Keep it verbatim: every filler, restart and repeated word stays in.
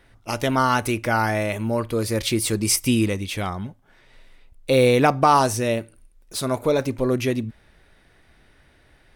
la tematica è molto esercizio di stile, diciamo, e la base sono quella tipologia di